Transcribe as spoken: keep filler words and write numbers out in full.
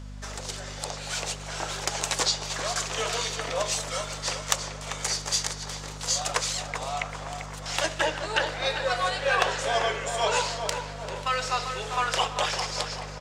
On prend le centre, on prend le centre.